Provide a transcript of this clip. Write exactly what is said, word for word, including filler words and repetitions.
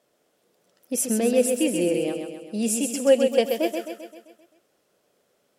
Isemma-yas Tiziri. Yis-i yettwali tafat.